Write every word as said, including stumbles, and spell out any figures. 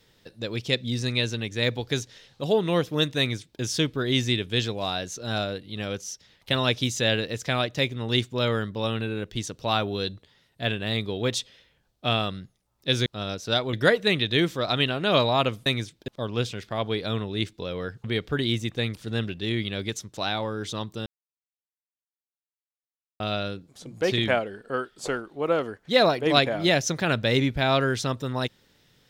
that we kept using as an example, because the whole north wind thing is, is super easy to visualize. Uh, you know, it's kind of like he said, it's kind of like taking a leaf blower and blowing it at a piece of plywood at an angle, which um, is a, uh, so that would be a great thing to do for, I mean, I know a lot of things, our listeners probably own a leaf blower. It'd be a pretty easy thing for them to do, you know, get some flour or something. Uh, some baking to, powder or sir, whatever. Yeah, like, baby like, powder. yeah, some kind of baby powder or something like